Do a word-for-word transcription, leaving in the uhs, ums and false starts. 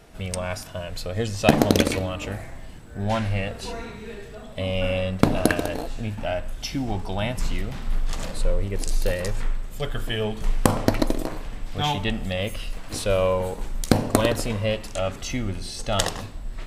me last time. So here's the Cyclone missile launcher. One hit, and uh, uh, two will glance you. So he gets a save. Flicker field. Which no. he didn't make. So glancing hit of two is stunned.